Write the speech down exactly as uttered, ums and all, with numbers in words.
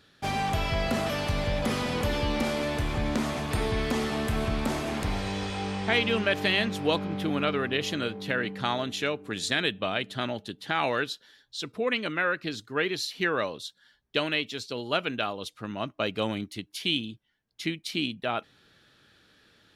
How you doing, Met fans? Welcome to another edition of the Terry Collins Show, presented by Tunnel to Towers, supporting America's greatest heroes. Donate just eleven dollars per month by going to T two T dot com.